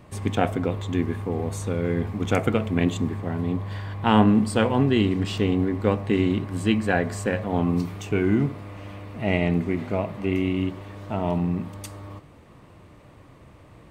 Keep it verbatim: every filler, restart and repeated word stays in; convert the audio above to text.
which I forgot to do before, so which I forgot to mention before, I mean. Um, so on the machine we've got the zigzag set on two, and we've got the um,